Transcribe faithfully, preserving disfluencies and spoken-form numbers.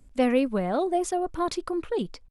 Very well, there's our party complete.